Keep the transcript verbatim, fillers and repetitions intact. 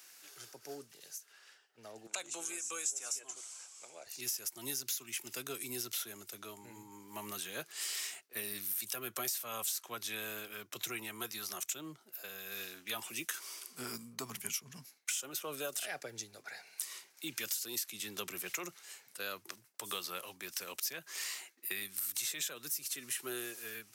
że popołudnie jest na ogół. Tak, bo, jest, bo jest jasno. Wieczór. No właśnie. Jest jasno. Nie zepsuliśmy tego i nie zepsujemy tego, hmm. mam nadzieję. Witamy Państwa w składzie potrójnie medioznawczym. Jan Chudzik. Dobry wieczór. Przemysław Wiatr. A ja powiem dzień dobry. I Piotr Stoński, dzień dobry wieczór. To ja pogodzę obie te opcje. W dzisiejszej audycji chcielibyśmy